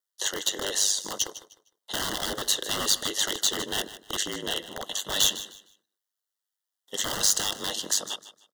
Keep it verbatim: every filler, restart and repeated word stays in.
three two S module. Now I'm over to E S P three two net if you need more information. If you want to start making some